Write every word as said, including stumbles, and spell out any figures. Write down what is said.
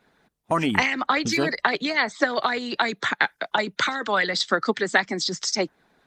Honey. Um, I do it. it uh, yeah. So I, I, I parboil it for a couple of seconds just to take